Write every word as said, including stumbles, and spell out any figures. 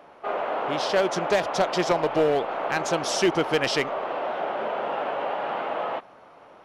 He showed some deft touches on the ball and some super finishing.